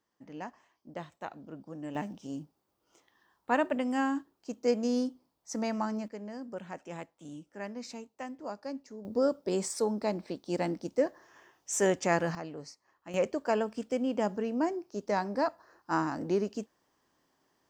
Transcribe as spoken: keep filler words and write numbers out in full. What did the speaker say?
adalah dah tak berguna lagi. Para pendengar, kita ni sememangnya kena berhati-hati kerana syaitan tu akan cuba pesongkan fikiran kita secara halus. Iaitu kalau kita ni dah beriman, kita anggap ha, diri kita